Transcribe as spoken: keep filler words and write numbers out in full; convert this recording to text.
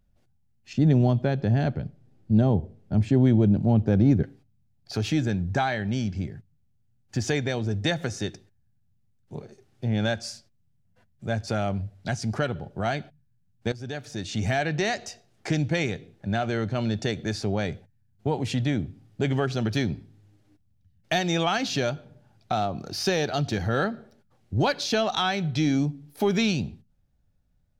She didn't want that to happen. No, I'm sure we wouldn't want that either. So she's in dire need here. To say there was a deficit, and that's that's um, that's incredible, right? There's a deficit. She had a debt, couldn't pay it, and now they were coming to take this away. What would she do? Look at verse number two. And Elisha um, said unto her, what shall I do for thee?